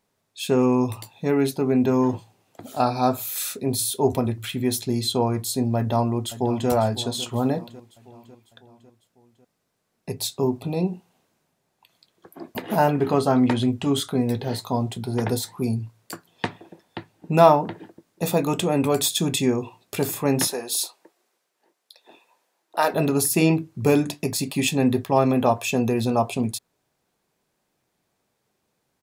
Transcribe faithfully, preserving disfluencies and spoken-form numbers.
So here is the window. I have opened it previously, so it's in my downloads folder. I'll just run it. It's opening, and because I'm using two screens, it has gone to the other screen. Now if I go to Android Studio Preferences, and under the same build, execution and deployment option, there is an option which